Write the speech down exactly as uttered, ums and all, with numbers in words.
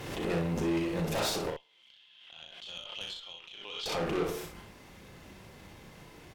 in the in festival at uh, a place called Kibbutz Harduf.